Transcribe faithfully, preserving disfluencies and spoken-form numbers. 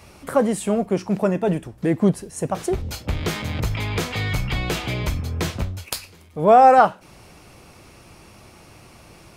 Tradition que je comprenais pas du tout. Mais écoute, c'est parti. Voilà.